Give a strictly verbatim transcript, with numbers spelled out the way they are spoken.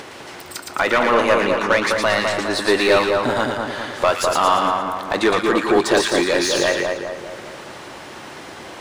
I don't really have any pranks planned for this video, but um, I do have a pretty cool test for you guys today.